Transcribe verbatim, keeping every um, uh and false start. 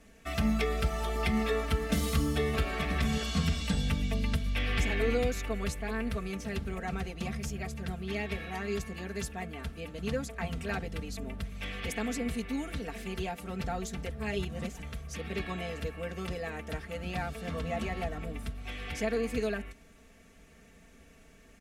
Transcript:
Saludos, ¿cómo están? Comienza el programa de viajes y gastronomía de Radio Exterior de España. Bienvenidos a Enclave Turismo. Estamos en Fitur, la feria afronta hoy su tercera edición, siempre con el recuerdo de la tragedia ferroviaria de Adamuz. Se ha reducido la